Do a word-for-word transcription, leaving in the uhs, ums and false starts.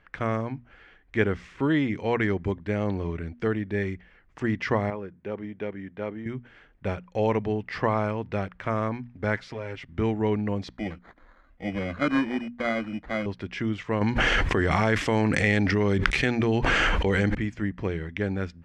com. Get a free audiobook download and thirty-day free trial at www.audibletrial.com backslash Bill Rhoden on Sport. Over one hundred eighty thousand titles to choose from for your iPhone, Android, Kindle, or M P three player. Again, that's